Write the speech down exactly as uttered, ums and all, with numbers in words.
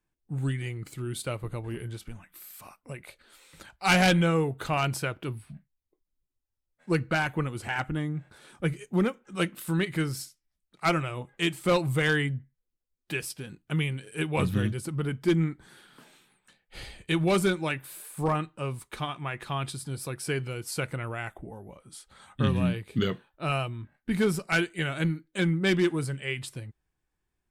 reading through stuff a couple years and just being like, fuck. Like, I had no concept of, like, back when it was happening. Like, when it, like, for me, because, I don't know, it felt very distant. I mean, it was mm-hmm. very distant, but it didn't, it wasn't, like, front of con- my consciousness, like, say, the second Iraq War was. Or, mm-hmm. like, yep. um, because I, you know, and, and maybe it was an age thing.